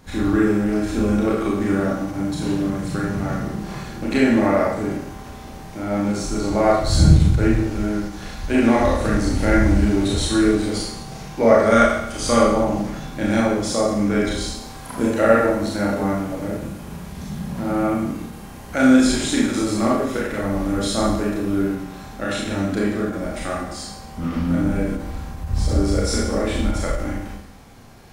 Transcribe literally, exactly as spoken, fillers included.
If you're really, really feeling it, could be around one, two, one, three, one. I'm getting right up there. Um, there's, there's a large percentage of people who, even I've got friends and family who are just really just like that for so long, and now all of a sudden they're just, their paradigm's now blown wide open. Um, and it's interesting because there's another effect going on. There are some people who are actually going deeper into that trance. Mm-hmm. And so there's that separation that's happening.